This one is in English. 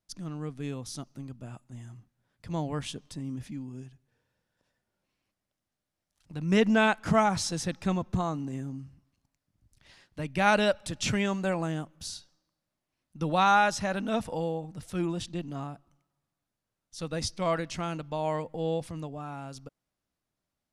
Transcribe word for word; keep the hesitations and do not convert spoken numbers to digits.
It's going to reveal something about them. Come on, worship team, if you would. The midnight crisis had come upon them. They got up to trim their lamps. The wise had enough oil, the foolish did not. So they started trying to borrow oil from the wise. But